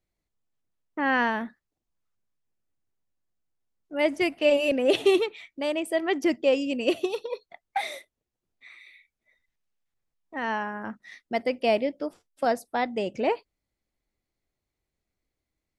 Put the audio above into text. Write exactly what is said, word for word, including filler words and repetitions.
हाँ। मैं झुकेगी नहीं। नहीं नहीं सर, मैं झुकेगी नहीं। हाँ। मैं तो कह रही हूँ तू फर्स्ट पार्ट देख ले।